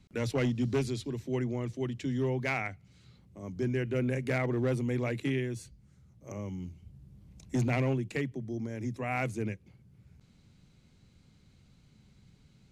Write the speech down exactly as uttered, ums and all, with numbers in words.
That's why you do business with a forty-one, forty-two-year-old guy. Uh, been there, done that guy with a resume like his. Um, he's not only capable, man, he thrives in it.